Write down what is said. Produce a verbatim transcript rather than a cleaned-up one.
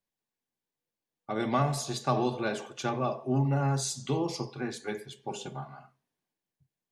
Además, esta voz la escuchaba unas dos o tres veces por semana.